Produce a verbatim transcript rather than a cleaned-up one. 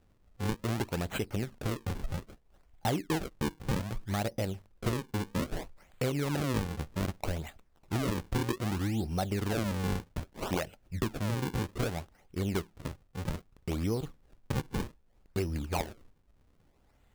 indiko machiegni I O mar L en yo mar Kenya inyalo pidhe e mbui madirom fiel dok moro e yor e wi yaw